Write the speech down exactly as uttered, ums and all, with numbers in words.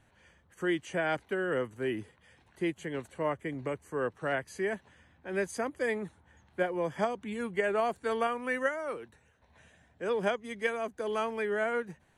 free chapter of the Teaching of Talking book for Apraxia, and it's something that will help you get off the lonely road. It'll help you get off the lonely road